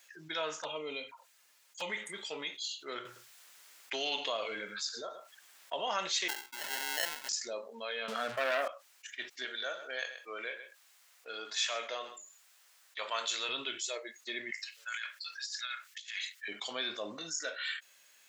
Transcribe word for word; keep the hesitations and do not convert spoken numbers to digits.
biraz daha böyle komik mi komik, böyle Doğu da öyle mesela. Ama hani şey mesela bunlar yani hani bayağı tüketilebilen ve böyle e, dışarıdan yabancıların da güzel bir geri bildirimler yaptığı diziler, şey, e, komedi dalında diziler.